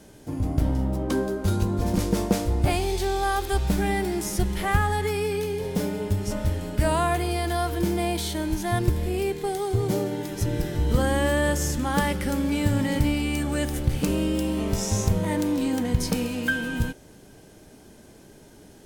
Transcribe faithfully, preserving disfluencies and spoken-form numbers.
Angel of the principalities, guardian of nations and peoples, bless my community with peace and unity.